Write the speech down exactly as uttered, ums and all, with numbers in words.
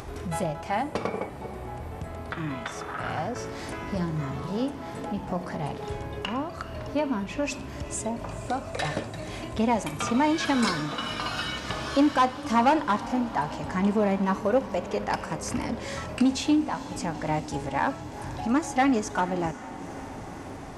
ձեթը, այսպես, հիանալի, մի փոքր այլ աղ և անշուշտ սև պղպեղ։ Գերազանց, հիմա ինչ եմ անում։ Իմ թավան արդեն տաք է, քանի որ այդ նախորդ պետք է տաքացնել։ Միջին տաքության կրակի վրա, հիմա սրան ես կավելա